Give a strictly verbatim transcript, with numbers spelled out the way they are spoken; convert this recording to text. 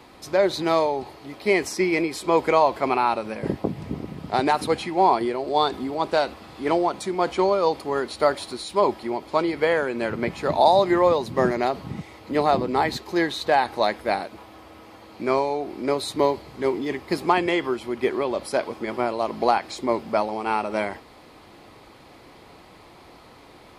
So there's no, you can't see any smoke at all coming out of there. And that's what you want. You don't want, you want that, you don't want too much oil to where it starts to smoke. You want plenty of air in there to make sure all of your oil's burning up, and you'll have a nice clear stack like that. No, no smoke, no, you know, because my neighbors would get real upset with me if I had a lot of black smoke bellowing out of there.